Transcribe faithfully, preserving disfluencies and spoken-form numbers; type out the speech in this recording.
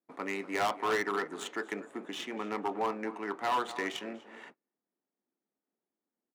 Company, the operator of the stricken Fukushima number one nuclear power station,